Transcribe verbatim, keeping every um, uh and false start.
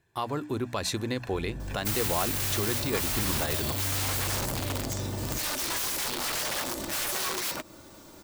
അവൾ ഒരു പശുവിനെ പോലെ തൻ്റെ വാൽ ചുഴറ്റിയടിക്കുന്നുണ്ടായിരുന്നു.